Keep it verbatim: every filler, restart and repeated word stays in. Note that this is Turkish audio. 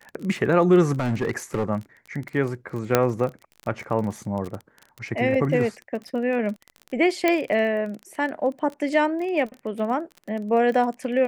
Bir şeyler alırız bence ekstradan. Çünkü yazık kızcağız da aç kalmasın orada. O şekilde Evet yapabiliriz. evet katılıyorum. Bir de şey e, sen o patlıcanlıyı yap o zaman. E, bu arada hatırlıyorum